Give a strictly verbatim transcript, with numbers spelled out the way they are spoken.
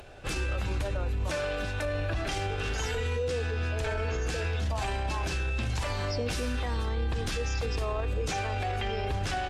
Check-in time in this resort is one p m